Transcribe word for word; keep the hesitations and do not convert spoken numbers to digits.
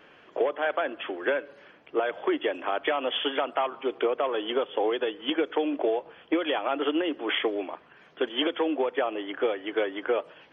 国台办主任来会见他，这样呢，实际上大陆就得到了一个所谓的一个中国，因为两岸都是内部事务嘛，就一个中国这样的一个一个一个